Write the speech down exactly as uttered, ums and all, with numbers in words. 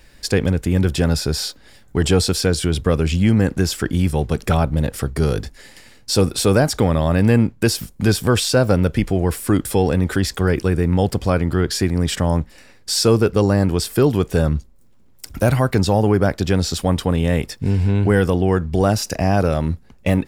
statement at the end of Genesis where Joseph says to his brothers, you meant this for evil, but God meant it for good. So so that's going on. And then this this verse seven, the people were fruitful and increased greatly. They multiplied and grew exceedingly strong so that the land was filled with them. That harkens all the way back to Genesis one twenty-eight, mm-hmm. where the Lord blessed Adam and